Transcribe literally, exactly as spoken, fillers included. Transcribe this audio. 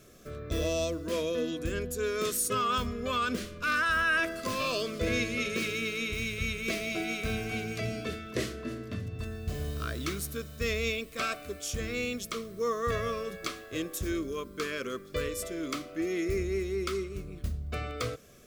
You're rolled into someone I call me. I used to think I could change the world into a better place to be.